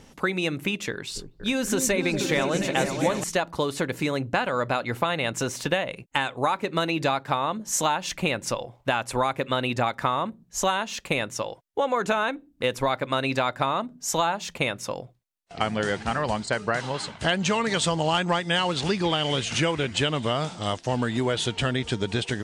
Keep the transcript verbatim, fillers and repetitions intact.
Premium features. Use the Savings Challenge as one step closer to feeling better about your finances today at rocketmoney.com slash cancel. That's rocketmoney.com slash cancel. One more time, it's rocketmoney.com slash cancel. I'm Larry O'Connor alongside Brian Wilson. And joining us on the line right now is legal analyst Joe DeGenova, uh, former U S attorney to the District